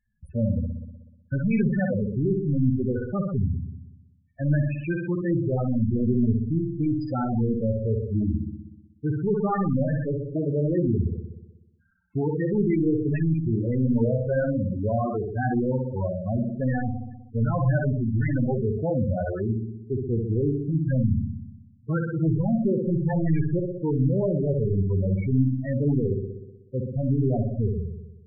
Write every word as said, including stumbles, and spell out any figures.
As we have listening to their customers, and that's just what they've done in building the two feet skyway S S V. This was on the S S four radio. For every listening to A M or F M, or rod or patio, or a nightstand, without having to drain a mobile phone battery, it's a great companion. But it is also a companion equipped for more weather information and alerts that can be like this.